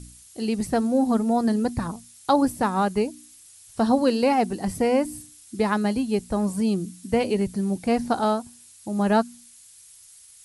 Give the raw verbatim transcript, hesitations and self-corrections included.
اللي بسموه هرمون المتعة أو السعادة، فهو اللاعب الأساس بعملية تنظيم دائرة المكافأة ومراكز